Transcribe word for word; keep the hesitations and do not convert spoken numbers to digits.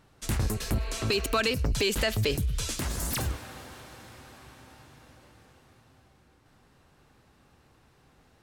Bitbody piste fi.